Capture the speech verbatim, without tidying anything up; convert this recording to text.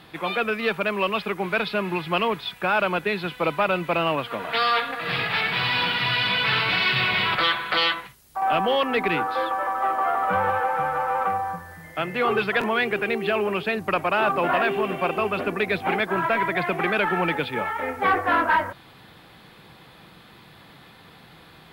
I com cada dia farem la nostra conversa amb els menuts que ara mateix es preparen per anar a l'escola. Amunt i crits. Em diuen des d'aquest moment que tenim ja algun ocell preparat al telèfon per tal d'establir aquest primer contacte, aquesta primera comunicació.